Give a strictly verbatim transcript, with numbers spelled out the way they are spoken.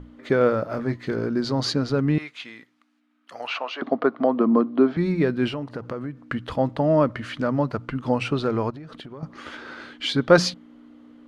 euh, avec euh, les anciens amis qui ont changé complètement de mode de vie. Il y a des gens que tu n'as pas vus depuis trente ans et puis finalement tu n'as plus grand chose à leur dire, tu vois. Je sais pas si